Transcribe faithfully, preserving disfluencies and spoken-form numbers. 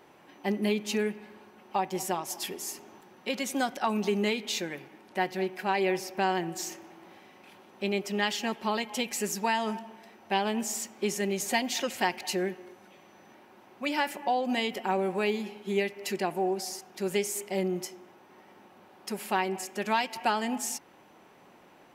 and nature are disastrous. It is not only nature that requires balance. In international politics as well, balance is an essential factor. We have all made our way here to Davos to this end, to find the right balance